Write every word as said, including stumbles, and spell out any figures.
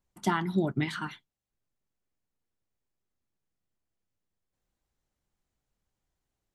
อาจารย์โหดไหมคะ